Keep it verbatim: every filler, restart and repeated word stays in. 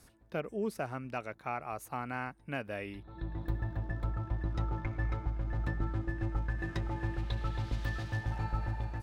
تر اوسه هم دغه کار اسانه نه دی.